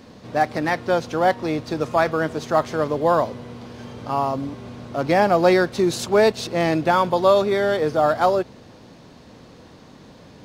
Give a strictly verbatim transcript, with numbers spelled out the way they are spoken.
that connect us directly to the fiber infrastructure of the world. Um, again, a layer two switch, and down below here is our L